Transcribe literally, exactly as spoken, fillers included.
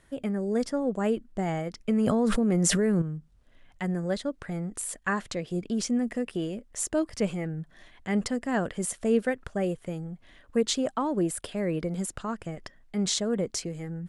in a little white bed in the old woman's room. And the little prince, after he had eaten the cookie, spoke to him, and took out his favorite plaything, which he always carried in his pocket, and showed it to him.